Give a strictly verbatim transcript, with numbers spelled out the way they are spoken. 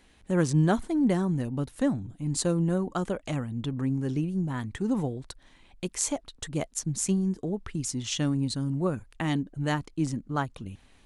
There is nothing down there but film, and so no other errand to bring the leading man to the vault except to get some scenes or pieces showing his own work, and that isn't likely.